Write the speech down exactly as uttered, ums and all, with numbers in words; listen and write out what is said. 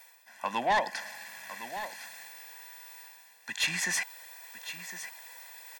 of the world, of the world. But Jesus, but Jesus